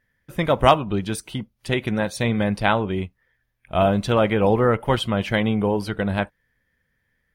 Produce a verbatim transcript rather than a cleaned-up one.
I think I'll probably just keep taking that same mentality uh, until I get older. Of course, my training goals are going to have